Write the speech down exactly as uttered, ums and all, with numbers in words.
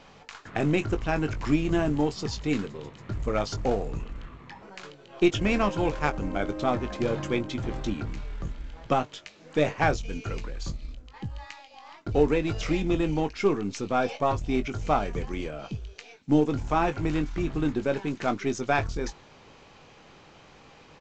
and make the planet greener and more sustainable for us all. It may not all happen by the target year twenty fifteen, but there has been progress. Already three million more children survive past the age of five every year. More than five million people in developing countries have access